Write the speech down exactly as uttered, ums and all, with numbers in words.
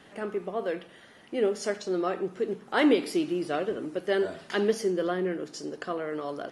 I can't be bothered, you know, searching them out and putting... I make C Ds out of them, but then yeah. I'm missing the liner notes and the colour and all that.